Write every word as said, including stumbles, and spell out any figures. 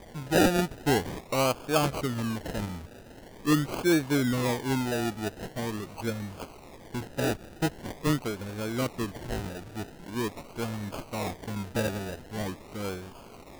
Jennifer, uh, Flasherman, incision or inlaid with scarlet gems. His face is printed as a leopard head with rich gems carved in bevel of white gold.